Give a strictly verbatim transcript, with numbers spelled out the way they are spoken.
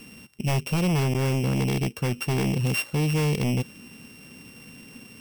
The Academy Award-nominated cartoon has Jose and